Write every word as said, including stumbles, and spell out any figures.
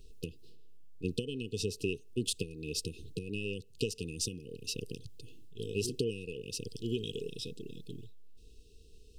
niin todennäköisesti yksikään niistä, tai ne ei ole keskenään samanlaisia karttoja. Joo, niistä tulee erilaisia karttoja. Hyvin erilaisia tulee kyllä.